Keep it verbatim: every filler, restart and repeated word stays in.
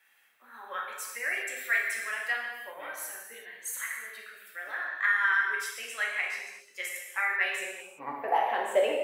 Oh, it's very different to what I've done before. So a bit of a psychological thriller, um, which these locations just are amazing for that kind of setting.